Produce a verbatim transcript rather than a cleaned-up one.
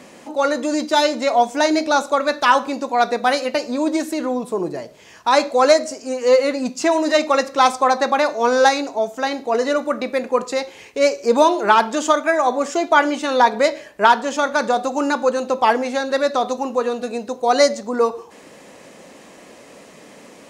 College যদি চাই যে অফলাইনে ক্লাস করবে তাও কিন্তু করাতে পারে, এটা ইউজিসি রুলস অনুযায়ী। আর কলেজ এর ইচ্ছে অনুযায়ী কলেজ ক্লাস করাতে পারে, অনলাইন অফলাইন কলেজের উপর ডিপেন্ড করছে। এবং রাজ্য সরকারের অবশ্যই পারমিশন লাগবে, রাজ্য সরকার যতক্ষণ না পর্যন্ত পারমিশন দেবে ততক্ষণ পর্যন্ত কিন্তু কলেজগুলো